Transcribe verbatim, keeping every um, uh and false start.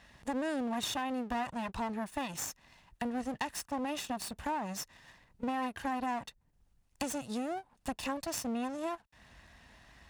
The moon was shining brightly upon her face, and with an exclamation of surprise, Mary cried out, "Is it you, the Countess Amelia?"